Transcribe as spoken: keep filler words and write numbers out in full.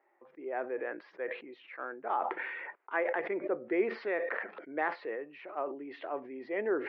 the evidence that he's churned up. I, I think the basic message, at least of these interviews,